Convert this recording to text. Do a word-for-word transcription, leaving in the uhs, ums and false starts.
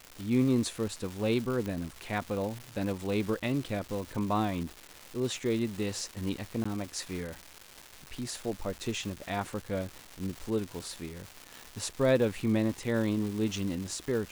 The unions first of labor, then of capital, then of labor and capital combined, illustrated this in the economic sphere, the peaceful partition of Africa in the political sphere, the spread of humanitarian religion in the spiritual